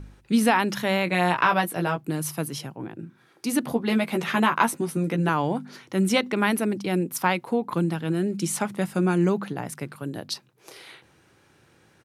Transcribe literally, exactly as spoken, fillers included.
Visa-Anträge, Arbeitserlaubnis, Versicherungen. Diese Probleme kennt Hanna Asmussen genau, denn sie hat gemeinsam mit ihren zwei Co-Gründerinnen die Softwarefirma Localize gegründet.